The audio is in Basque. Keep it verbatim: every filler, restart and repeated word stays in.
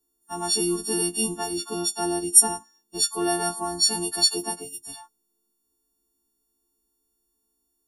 Hamasei urterekin Parisko ostalaritza eskolara joan zen ikasketak egitera.